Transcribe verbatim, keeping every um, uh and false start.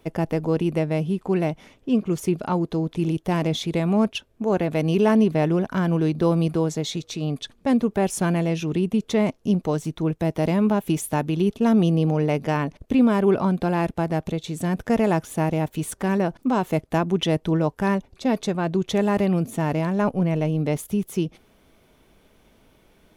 categorii de vehicule, inclusiv autoutilitare și remorci, vor reveni la nivelul anului două mii douăzeci și cinci. Pentru persoanele juridice, impozitul pe teren va fi stabilit la minimul legal. Primarul Ontola Arpad a precizat că relaxarea fiscală va afecta bugetul local, ceea ce va duce la renunțarea la unele investiții.